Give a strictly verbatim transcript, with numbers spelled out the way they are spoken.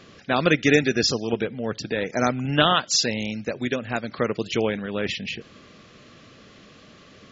Now, I'm going to get into this a little bit more today, and I'm not saying that we don't have incredible joy in relationship.